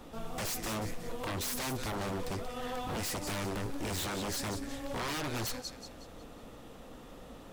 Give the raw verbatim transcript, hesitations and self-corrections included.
están constantemente visitando y realizan largas